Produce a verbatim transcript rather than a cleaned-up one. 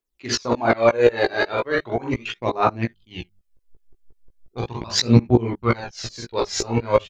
questão maior é a vergonha de falar, né, que eu tô passando por, por essa situação, né? Eu acho